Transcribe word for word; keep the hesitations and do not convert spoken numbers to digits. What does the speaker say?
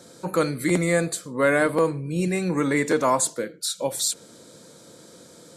convenient wherever meaning-related aspects of